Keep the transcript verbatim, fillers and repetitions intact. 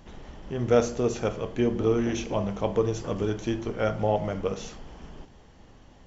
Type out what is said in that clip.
investors have appeared bullish on the company's ability to add more members